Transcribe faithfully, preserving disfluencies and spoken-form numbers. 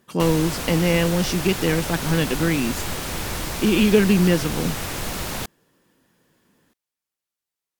clothes, and then once you get there, it's like one hundred degrees. You're going to be miserable.